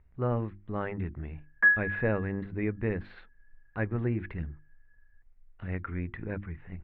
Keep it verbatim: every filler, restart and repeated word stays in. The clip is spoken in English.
Love blinded me. I fell into the abyss. I believed him. I agreed to everything.